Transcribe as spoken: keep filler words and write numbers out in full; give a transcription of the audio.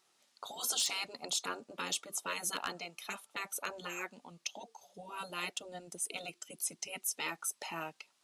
Große Schäden entstanden beispielsweise an den Kraftwerksanlagen und Druckrohrleitungen des Elektrizitätswerks Perg.